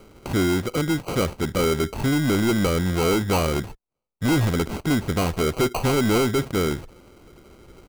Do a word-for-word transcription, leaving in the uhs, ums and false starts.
Tools under trusted by over two million men worldwide. We have an exclusive offer for Core Nerd listeners.